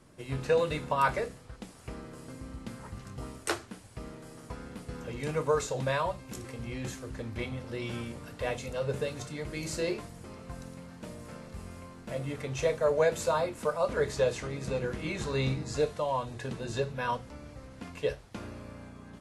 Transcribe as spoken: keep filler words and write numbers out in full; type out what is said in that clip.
a utility pocket, a universal mount you can use for conveniently attaching other things to your P C, and you can check our website for other accessories that are easily zipped on to the zip mount kit.